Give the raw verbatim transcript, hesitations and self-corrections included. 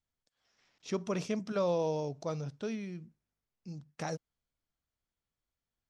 Yo, por ejemplo, cuando estoy